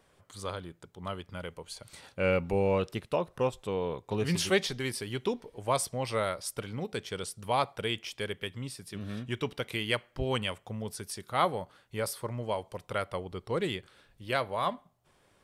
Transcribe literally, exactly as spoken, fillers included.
взагалі, типу, навіть не рипався. Е, бо TikTok просто... коли Він собі... швидше, дивіться, YouTube у вас може стрільнути через два, три, чотири, п'ять місяців. Угу. YouTube такий, я поняв, кому це цікаво, я сформував портрет аудиторії, я вам